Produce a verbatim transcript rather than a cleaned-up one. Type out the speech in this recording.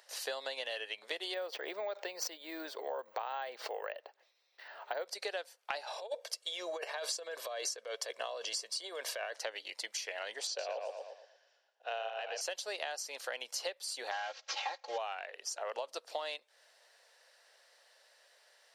filming and editing videos, or even what things to use or buy for it. I hoped you could have, I hoped you would have some advice about technology, since you, in fact, have a YouTube channel yourself. Uh, I'm essentially asking for any tips you have tech-wise. I would love to point